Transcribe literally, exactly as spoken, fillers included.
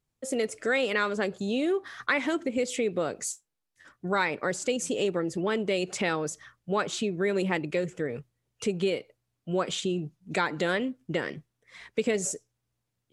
and it's great. And I was like, you, I hope the history books, right, or Stacey Abrams one day tells what she really had to go through to get what she got done, done. Because